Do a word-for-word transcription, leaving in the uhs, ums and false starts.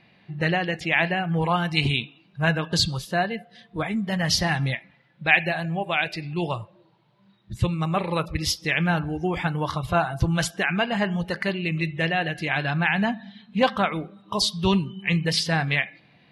الدلالة على مراده، هذا القسم الثالث. وعندنا سامع، بعد أن وضعت اللغة ثم مرت بالاستعمال وضوحا وخفاء ثم استعملها المتكلم للدلالة على معنى، يقع قصد عند السامع